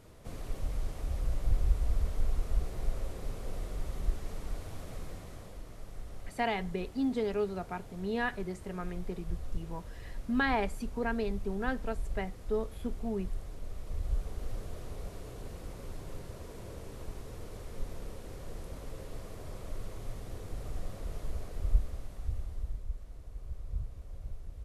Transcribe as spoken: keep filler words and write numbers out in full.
Sarebbe ingeneroso da parte mia ed estremamente riduttivo, ma è sicuramente un altro aspetto su cui